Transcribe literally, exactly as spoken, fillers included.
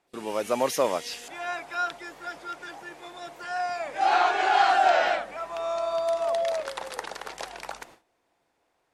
Próbować zamorsować. Wielka Orkiestra Świątecznej Pomocy!